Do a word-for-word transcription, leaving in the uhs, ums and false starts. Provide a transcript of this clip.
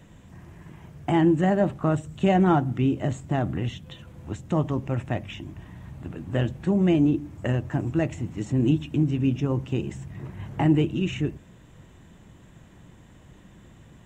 And that, of course, cannot be established with total perfection. There are too many uh, complexities in each individual case. And the issue